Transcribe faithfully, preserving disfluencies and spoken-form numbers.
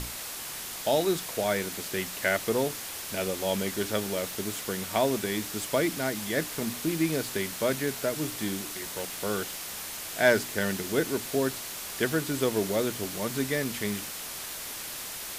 All is quiet at the state capitol, now that lawmakers have left for the spring holidays, despite not yet completing a state budget that was due April first. As Karen DeWitt reports, differences over whether to once again change